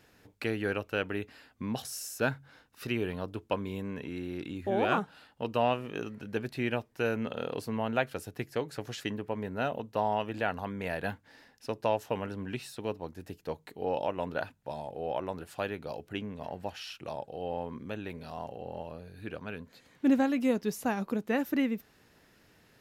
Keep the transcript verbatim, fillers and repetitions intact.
gjør at det blir masse frigjøring av dopamin i, i huet. Oh. Og da, det betyr at også når man legger fra seg TikTok, så forsvinner dopaminet, og da vil hjernen ha mer. Så at da får man liksom lyst til å gå tilbake til TikTok og alle andre apper, og alle andre farger og plinger og varsler og meldinger og hurra med rundt. Men det er veldig gøy at du sier akkurat det, fordi vi